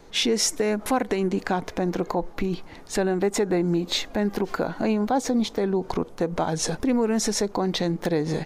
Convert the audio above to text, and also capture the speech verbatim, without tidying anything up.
Și este foarte indicat pentru copii să-l învețe de mici, pentru că îi învață niște lucruri de bază. Primul rând să se concentreze,